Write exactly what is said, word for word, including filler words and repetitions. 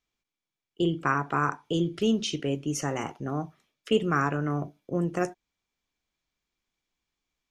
Il papa e il principe di Salerno firmarono un trattato